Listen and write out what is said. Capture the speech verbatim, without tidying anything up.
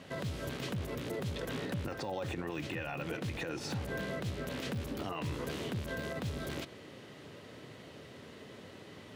That's all I can really get out of it, because um,